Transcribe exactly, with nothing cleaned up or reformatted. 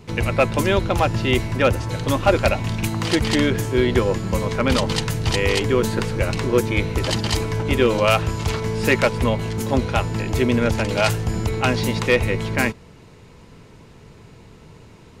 また富岡町ではですね、この春から救急医療のための医療施設が動き出します。医療は生活の根幹、住民の皆さんが安心して帰還